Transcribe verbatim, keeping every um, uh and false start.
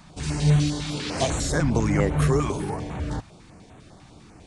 Assemble your crew.